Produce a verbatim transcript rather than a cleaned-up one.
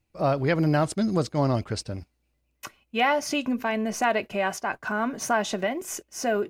Uh, we have an announcement. What's going on, Kristen? Yeah, so you can find this out at chaos dot com slash events. So